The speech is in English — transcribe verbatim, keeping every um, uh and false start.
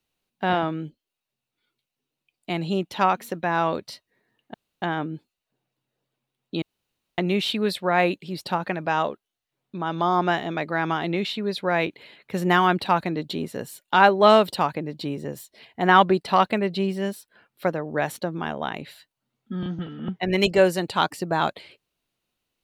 Um, and he talks about, um, you know, I knew she was right. He's talking about my mama and my grandma. I knew she was right because now I'm talking to Jesus. I love talking to Jesus, and I'll be talking to Jesus for the rest of my life. Mm-hmm. And then he goes and talks about